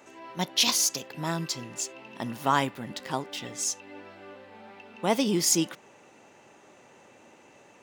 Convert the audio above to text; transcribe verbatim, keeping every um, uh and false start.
majestic mountains, and vibrant cultures. Whether you seek